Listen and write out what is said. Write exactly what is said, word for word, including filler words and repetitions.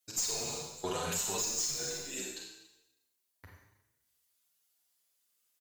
Sitzung wurde ein Vorsitzender gewählt.